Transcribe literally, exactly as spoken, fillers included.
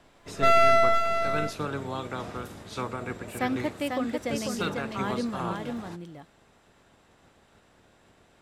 സംഘത്തെ കൊണ്ട് ചെന്നെങ്കിലും ആരും ആരും വന്നില്ല.